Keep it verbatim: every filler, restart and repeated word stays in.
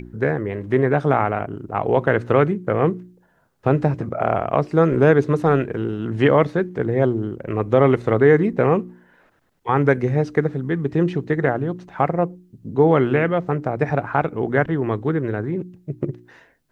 قدام، يعني الدنيا داخله على الواقع الافتراضي، تمام. فانت هتبقى اصلا لابس مثلا الفي ار سيت اللي هي النضاره الافتراضيه دي، تمام. وعندك جهاز كده في البيت بتمشي وبتجري عليه وبتتحرك جوه اللعبه، فانت هتحرق حرق وجري ومجهود ابن الذين.